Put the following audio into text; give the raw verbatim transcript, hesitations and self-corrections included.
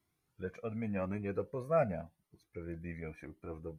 "Lecz odmieniony nie do poznania!“ usprawiedliwiał się prawdopodobnie."